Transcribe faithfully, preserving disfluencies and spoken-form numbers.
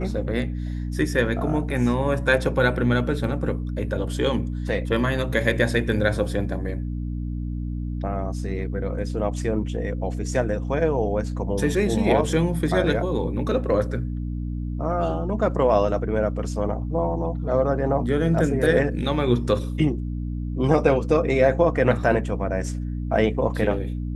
Se ve, sí, se ve como Ah, que no está hecho para primera persona, pero ahí está la opción. sí. Yo imagino que G T A seis tendrá esa opción también. Ah, sí, pero ¿es una opción eh, oficial del juego o es como Sí, un, sí, un sí, mod opción oficial del agregado? juego. ¿Nunca lo probaste? Ah, nunca he probado la primera persona. No, no, la verdad que no. Yo lo Así que intenté, eh, no me gustó. no te gustó y hay juegos que no están No, hechos para eso. Hay juegos que no. sí.